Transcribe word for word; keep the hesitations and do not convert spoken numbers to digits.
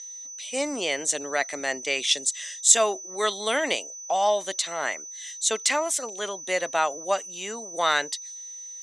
opinions and recommendations. So we're learning all the time. So tell us a little bit about what you want